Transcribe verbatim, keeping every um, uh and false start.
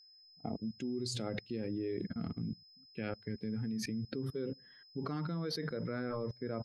tour start किया ये अ, क्या कहते हैं हनी सिंह, तो फिर वो कहाँ कहाँ वैसे कर रहा है, और फिर आप